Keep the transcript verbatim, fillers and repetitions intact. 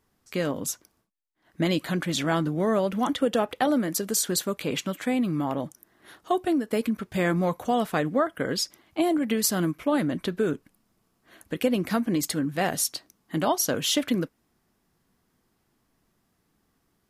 skills. Many countries around the world want to adopt elements of the Swiss vocational training model, hoping that they can prepare more qualified workers and reduce unemployment to boot. But getting companies to invest, and also shifting the